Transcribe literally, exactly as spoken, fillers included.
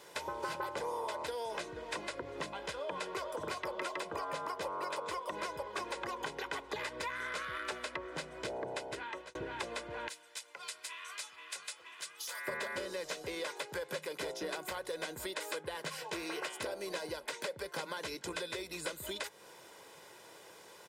I'm fat and unfit for that. Hey, stamina, yeah, pepe kamade. To the ladies, I'm sweet.